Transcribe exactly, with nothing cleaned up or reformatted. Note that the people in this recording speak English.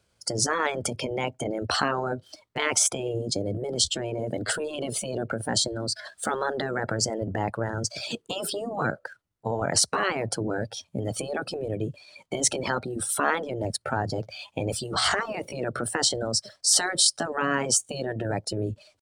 designed to connect and empower backstage and administrative and creative theater professionals from underrepresented backgrounds. If you work or aspire to work in the theater community, this can help you find your next project. And if you hire theater professionals, search the RISE Theater Directory